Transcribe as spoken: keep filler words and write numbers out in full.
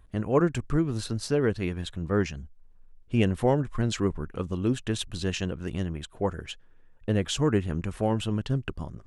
In order to prove the sincerity of his conversion, he informed Prince Rupert of the loose disposition of the enemy's quarters, and exhorted him to form some attempt upon them.